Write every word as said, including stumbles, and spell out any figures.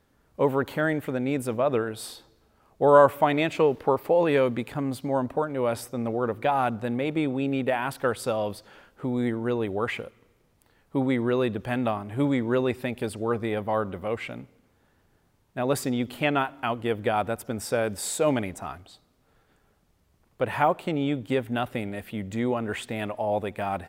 over caring for the needs of others, or our financial portfolio becomes more important to us than the Word of God, then maybe we need to ask ourselves who we really worship, who we really depend on, who we really think is worthy of our devotion. Now listen, you cannot outgive God. That's been said so many times. But how can you give nothing if you do understand all that God